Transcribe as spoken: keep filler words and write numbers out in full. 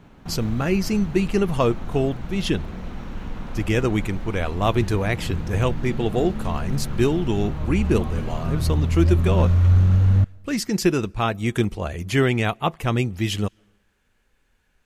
This amazing beacon of hope called Vision. Together we can put our love into action to help people of all kinds build or rebuild their lives on the truth of God. Please consider the part you can play during our upcoming Vision.